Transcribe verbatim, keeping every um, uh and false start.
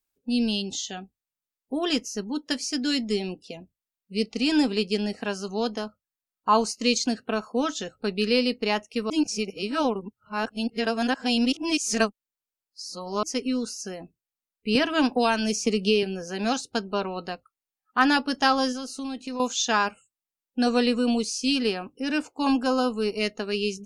не меньше. Улицы будто в седой дымке, витрины в ледяных разводах, а у встречных прохожих побелели прядки волос и усы. Первым у Анны Сергеевны замерз подбородок. Она пыталась засунуть его в шарф, но волевым усилием и рывком головы этого ей